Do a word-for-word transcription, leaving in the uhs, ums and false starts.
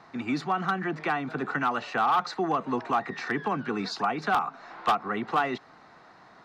in his one hundredth game for the Cronulla Sharks for what looked like a trip on Billy Slater, but replays